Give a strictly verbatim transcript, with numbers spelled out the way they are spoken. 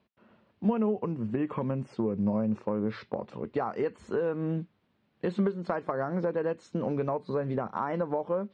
Moin und willkommen zur neuen Folge Sportverrückt. Ja, jetzt ähm, ist ein bisschen Zeit vergangen seit der letzten, um genau zu sein, wieder eine Woche.